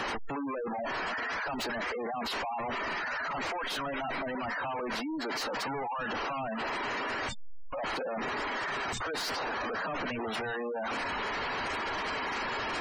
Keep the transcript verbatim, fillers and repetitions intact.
Blue Label comes in an eight ounce bottle. Unfortunately, not many of my colleagues use it, so it's a little hard to find. But uh, Chris, the company, was very uh,